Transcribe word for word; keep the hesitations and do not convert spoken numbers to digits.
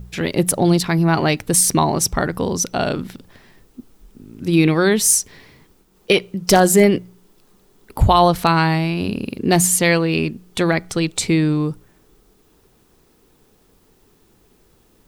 it's only talking about like the smallest particles of the universe, it doesn't qualify necessarily directly to